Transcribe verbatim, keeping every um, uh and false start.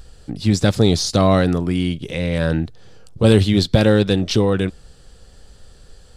He was definitely a star in the league, and whether he was better than Jordan,